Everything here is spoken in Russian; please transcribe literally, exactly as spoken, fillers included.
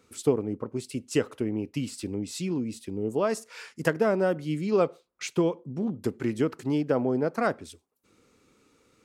в сторону и пропустить тех, кто имеет истинную силу, истинную власть. И тогда она объявила, что Будда придет к ней домой на трапезу.